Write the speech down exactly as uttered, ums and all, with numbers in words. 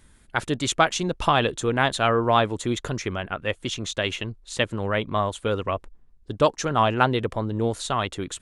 After dispatching the pilot to announce our arrival to his countrymen at their fishing station, seven or eight miles further up, the Doctor and I landed upon the north side to explore.